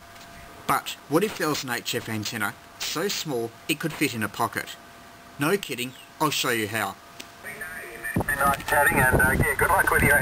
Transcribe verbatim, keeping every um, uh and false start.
But what if there was an H F antenna so small it could fit in a pocket? No kidding, I'll show you how. Nice chatting, and uh, yeah, good luck with you.